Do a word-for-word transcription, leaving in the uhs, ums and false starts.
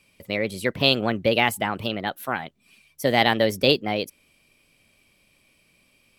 marriage is you're paying one big ass down payment up front so that on those date nights,